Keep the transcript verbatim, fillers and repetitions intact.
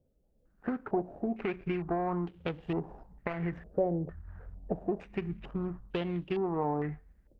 Hook was secretly warned of this by his friend, Assistant Chief Ben Gilroy.